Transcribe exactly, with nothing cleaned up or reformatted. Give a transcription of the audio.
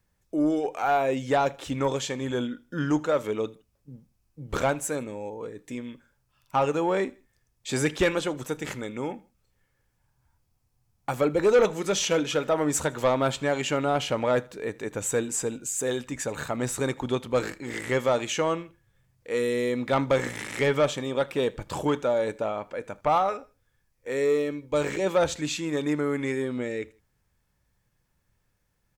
הוא היה כינור השני ללוקה ולא ברנסון או טים הרדווי, שזה כן מה שהקבוצה תכננו, אבל בגדול הקבוצה של, שלטה במשחק כבר מהשנייה הראשונה, שמרה את, את, את הסלטיקס על חמש עשרה נקודות ברבע הראשון, גם ברבע השני רק פתחו את, ה, את, ה, את הפער, ברבע השלישי עניינים היו נראים